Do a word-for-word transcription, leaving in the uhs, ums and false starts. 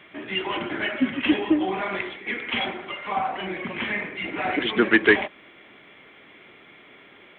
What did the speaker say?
Jesteś dobytek.